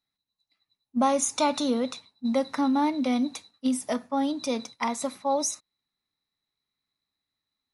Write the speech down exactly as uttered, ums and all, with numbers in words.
By statute, the Commandant is appointed as a force